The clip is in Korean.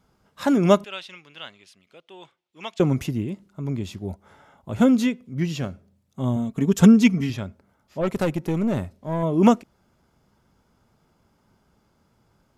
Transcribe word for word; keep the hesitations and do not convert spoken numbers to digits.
한 음악들 하시는 분들 아니겠습니까? 또 음악 전문 피디 한 분 계시고 어, 현직 뮤지션 어, 그리고 전직 뮤지션 어, 이렇게 다 있기 때문에 어, 음악